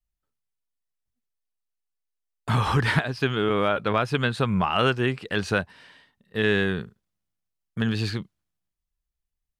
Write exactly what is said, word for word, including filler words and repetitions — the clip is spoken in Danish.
Åh, oh, der er simpelthen der var simpelthen så meget af det, ikke? Altså, øh, men hvis jeg skal